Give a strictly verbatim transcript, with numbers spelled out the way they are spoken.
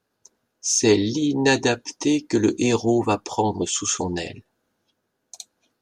C'est l'inadapté que le héros va prendre sous son aile.